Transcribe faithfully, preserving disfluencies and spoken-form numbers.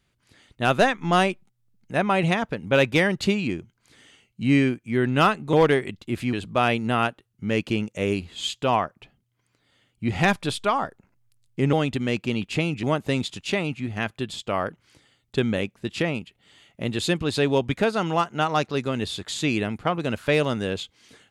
Now, that might that might happen, but I guarantee you, you you're not going to, if you by not making a start. You have to start. In order to make any change, you want things to change, you have to start to make the change. And to simply say, well, because I'm not likely going to succeed, I'm probably going to fail in this,